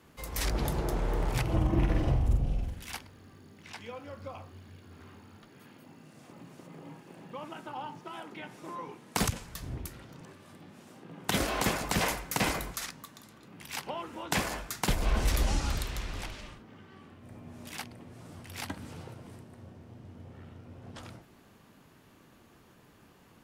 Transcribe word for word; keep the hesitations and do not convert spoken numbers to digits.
Be on your guard. Don't let the hostile get through. Hold position.